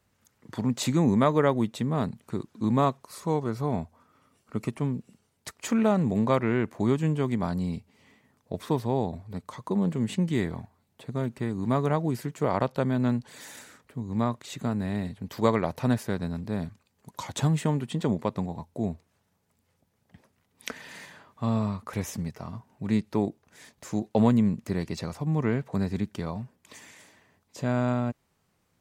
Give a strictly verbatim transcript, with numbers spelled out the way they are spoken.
물론 지금 음악을 하고 있지만 그 음악 수업에서 이렇게 좀 특출난 뭔가를 보여준 적이 많이 없어서 네, 가끔은 좀 신기해요. 제가 이렇게 음악을 하고 있을 줄 알았다면은 좀 음악 시간에 좀 두각을 나타냈어야 되는데 가창 시험도 진짜 못 봤던 것 같고 아 그랬습니다. 우리 또 두 어머님들에게 제가 선물을 보내드릴게요. 자